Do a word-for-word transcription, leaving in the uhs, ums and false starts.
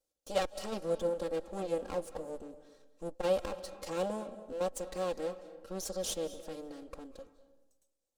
Die Abtei wurde unter Napoleon aufgehoben, wobei Abt Carlo Mazzacane größere Schäden verhindern konnte.